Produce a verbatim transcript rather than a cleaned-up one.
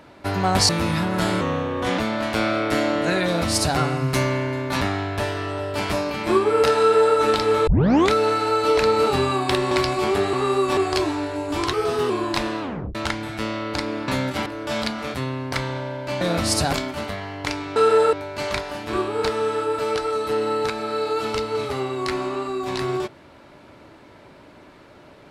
Masihan this town. This town.